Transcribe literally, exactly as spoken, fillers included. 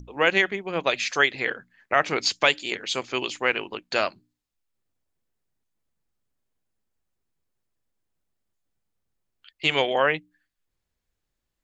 red hair people have like straight hair. Naruto had spiky hair, so if it was red, it would look dumb. Himawari,